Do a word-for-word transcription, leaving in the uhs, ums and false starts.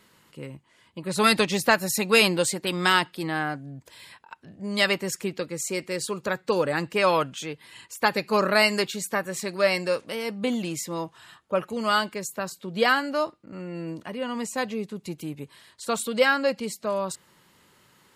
che in questo momento ci state seguendo, siete in macchina, mi avete scritto che siete sul trattore anche oggi, state correndo e ci state seguendo, è bellissimo. Qualcuno anche sta studiando, mm, arrivano messaggi di tutti i tipi. Sto studiando e ti sto